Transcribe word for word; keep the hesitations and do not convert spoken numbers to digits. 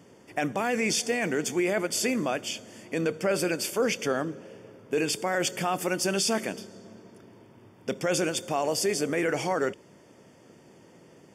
And by these standards, we haven't seen much in the president's first term that inspires confidence in a second. The president's policies have made it harder